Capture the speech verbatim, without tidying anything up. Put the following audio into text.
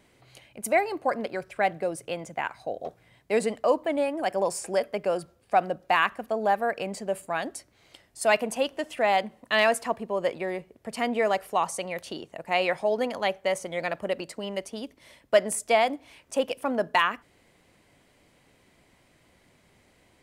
It's very important that your thread goes into that hole. There's an opening, like a little slit that goes from the back of the lever into the front. So I can take the thread, and I always tell people that you're, pretend you're like flossing your teeth, okay? You're holding it like this and you're gonna put it between the teeth, but instead take it from the back